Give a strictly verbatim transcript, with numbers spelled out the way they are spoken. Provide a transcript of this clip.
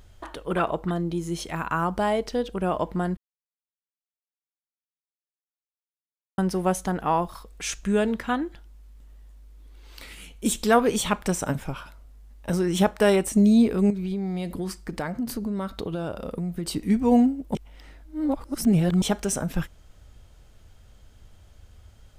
oder ob man die sich erarbeitet oder ob man sowas dann auch spüren kann? Ich glaube, ich habe das einfach. Also ich habe da jetzt nie irgendwie mir groß Gedanken zugemacht oder irgendwelche Übungen. Ich habe das einfach.